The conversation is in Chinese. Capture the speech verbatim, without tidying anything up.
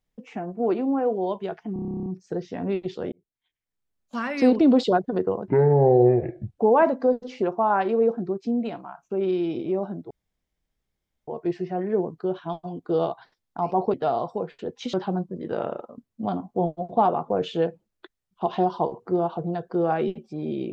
全部，因为我比较看词的旋律，所以华语我其实并不是喜欢特别多。国外的歌曲的话，因为有很多经典嘛，所以也有很多，我比如说像日文歌、韩文歌，然后包括的或者是其实他们自己的文文化吧，或者是好还有好歌、好听的歌啊，以及